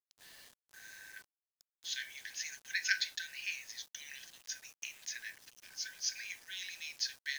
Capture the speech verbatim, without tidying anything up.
So you can see that what it's actually done here is it's gone off onto the internet for that. So something you really need to be